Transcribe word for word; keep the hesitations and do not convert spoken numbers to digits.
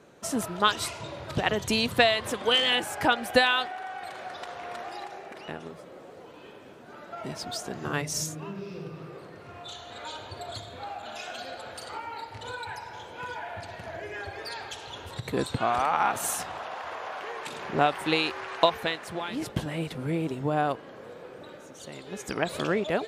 This is much better defense. Winners comes down. This was the nice. Good pass. Lovely offense. He's played really well. As I say, Mister Referee, don't